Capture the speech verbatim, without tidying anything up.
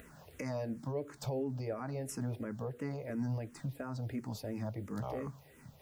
And Brooke told the audience that it was my birthday, and then like two thousand people sang happy birthday. Oh.